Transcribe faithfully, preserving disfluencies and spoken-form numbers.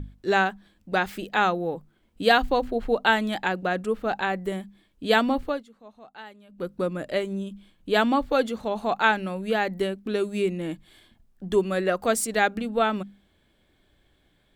la gbafi awɔ. Ya ƒe ƒoƒo anye agbaɖoƒe ade. Yame ƒe dzixɔxɔ anye kpekpeme enyi. Yame ƒe dzixɔxɔ anɔ wuiade kple wuiene dome le kɔsiɖa bliboa me.